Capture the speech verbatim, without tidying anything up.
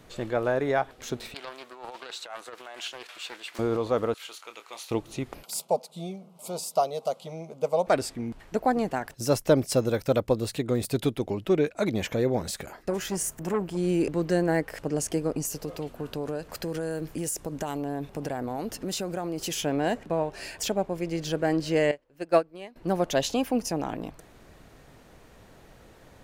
Galeria. Przed chwilą nie było w ogóle ścian zewnętrznych. Musieliśmy rozebrać wszystko do konstrukcji. Spotki w stanie takim deweloperskim. Dokładnie tak. Zastępca dyrektora Podlaskiego Instytutu Kultury Agnieszka Jabłońska. To już jest drugi budynek Podlaskiego Instytutu Kultury, który jest poddany pod remont. My się ogromnie cieszymy, bo trzeba powiedzieć, że będzie wygodnie, nowocześnie i funkcjonalnie.